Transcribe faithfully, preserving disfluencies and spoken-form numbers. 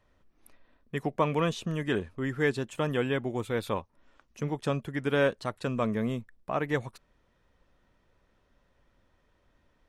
미 국방부는 십육 일 의회에 제출한 연례 보고서에서 중국 전투기들의 작전 반경이 빠르게 확